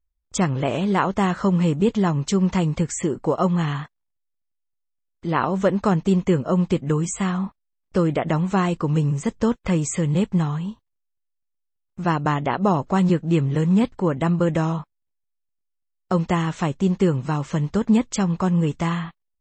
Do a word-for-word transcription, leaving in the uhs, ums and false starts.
Chẳng lẽ lão ta không hề biết lòng trung thành thực sự của ông à? Lão vẫn còn tin tưởng ông tuyệt đối sao? Tôi đã đóng vai của mình rất tốt, thầy Snape nói. Và bà đã bỏ qua nhược điểm lớn nhất của Dumbledore. Ông ta phải tin tưởng vào phần tốt nhất trong con người ta.